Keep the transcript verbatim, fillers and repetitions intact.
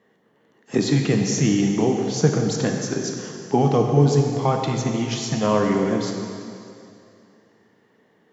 As you can see, in both circumstances, both opposing parties in each scenario have